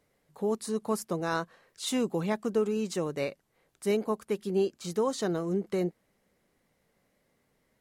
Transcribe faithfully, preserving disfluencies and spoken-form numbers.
交通コストが週ごひゃくドル以上で、全国的に自動車の運転